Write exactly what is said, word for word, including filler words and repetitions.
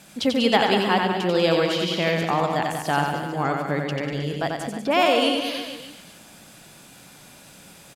interview that we had with Julia where she shares all of that stuff and more of her journey. But today,